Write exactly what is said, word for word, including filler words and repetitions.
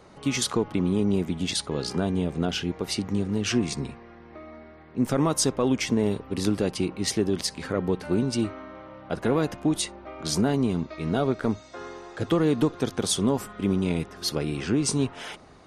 практического применения ведического знания в нашей повседневной жизни. Информация, полученная в результате исследовательских работ в Индии, открывает путь к знаниям и навыкам, которые доктор Тарсунов применяет в своей жизни